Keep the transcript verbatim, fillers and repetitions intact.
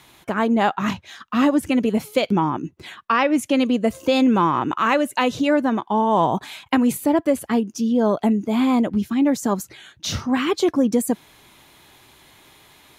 I know I, I was going to be the fit mom. I was going to be the thin mom. I was, I hear them all. And we set up this ideal, and then we find ourselves tragically disappointed